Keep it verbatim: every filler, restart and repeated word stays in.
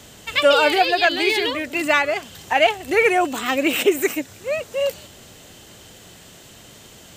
तो अभी हम लोग अभी ड्यूटी जा रहे हैं। अरे देख रहे हो भाग रही कैसे।